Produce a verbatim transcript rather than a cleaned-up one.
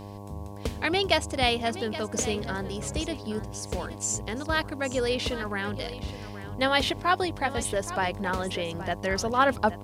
Our main guest today has been focusing on the state of youth sports and the lack of regulation around it. Now, I should probably preface this by acknowledging that there's a lot of up